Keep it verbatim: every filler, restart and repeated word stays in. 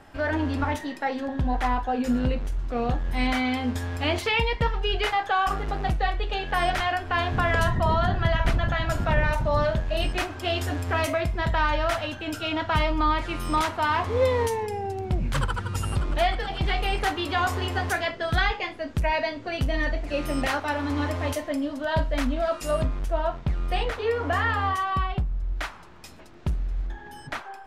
Siguro hindi makikita yung mukha ko, yung lips ko. And, and share nyo tong video na to kasi pag nag twenty K tayo, meron tayong pa-raffle. Malapit na tayo magpa-raffle. eighteen K subscribers na tayo. eighteen K na tayong mga chismosas. Yay! And kung nag-enjoy kayo sa video, please don't forget to like and subscribe and click the notification bell para ma-notify ka sa new vlogs and new uploads ko. Thank you! Bye!